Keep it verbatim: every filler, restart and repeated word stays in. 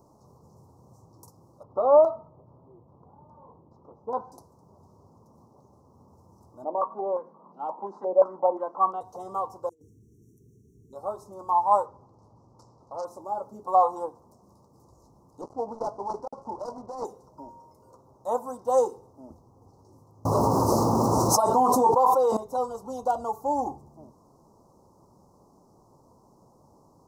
A third is perception. Man, I'm up here, and I appreciate everybody that come that came out today. It hurts me in my heart. It hurts a lot of people out here. This is what we got to wake up to every day. Every day. It's like going to a buffet and they telling us we ain't got no food.